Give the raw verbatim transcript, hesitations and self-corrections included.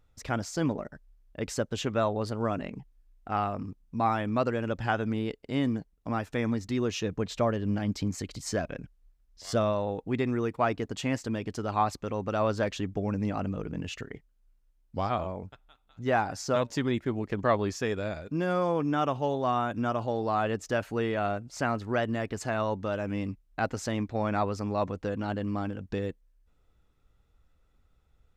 It's kind of similar, except the Chevelle wasn't running. Um, my mother ended up having me in my family's dealership, which started in nineteen sixty-seven. So we didn't really quite get the chance to make it to the hospital, but I was actually born in the automotive industry. Wow. So, yeah. So not too many people can probably say that. No, not a whole lot. Not a whole lot. It's definitely uh, sounds redneck as hell, but I mean, at the same point, I was in love with it and I didn't mind it a bit.